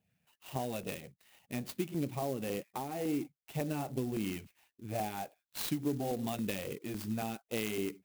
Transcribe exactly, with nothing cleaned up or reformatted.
holiday. And speaking of holiday, I cannot believe that Super Bowl Monday is not a